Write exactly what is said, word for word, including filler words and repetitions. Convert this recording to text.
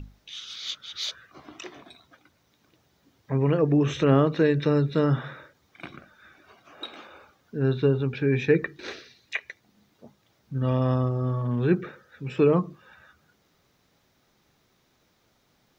A on je obou stran, tady ta, ta, ta, ten převěšek na zip jsem se dal.